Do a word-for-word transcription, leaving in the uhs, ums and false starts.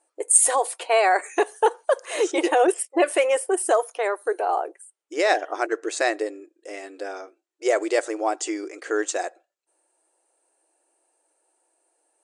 it's self-care. You know, sniffing is the self-care for dogs. Yeah, one hundred percent. And, and uh, yeah, we definitely want to encourage that.